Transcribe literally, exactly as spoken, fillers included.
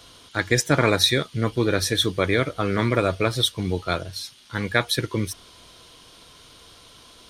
Aquesta relació no podrà ser superior al nombre de places convocades, en cap circumstància.